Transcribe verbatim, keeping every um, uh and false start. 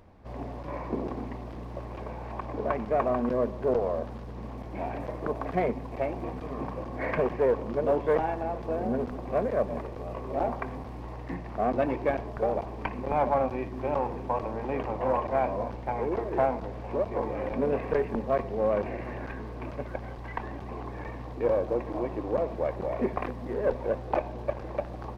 that I got on your door. The paint. Paint? They say it's no sign out there? Plenty of them. What? Huh? Then you can't go. We'll have one of these bills for the relief of all guys coming from Congress. Administration whitewash. Yeah, don't you wish it was whitewash? Yes.